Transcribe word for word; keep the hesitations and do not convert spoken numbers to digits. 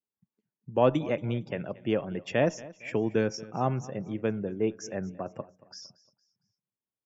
Body acne can appear on the chest, shoulders, arms and even the legs and buttocks.